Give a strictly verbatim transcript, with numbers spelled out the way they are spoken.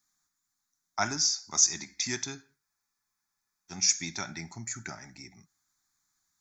Alles, was er diktierte, dann später an den Computer eingeben.